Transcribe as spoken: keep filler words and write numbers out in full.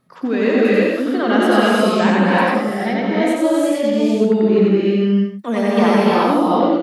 Cool. Und genau, das war auch so sagen, ja, ein Kurs, wo du eben oder ja, Aufbau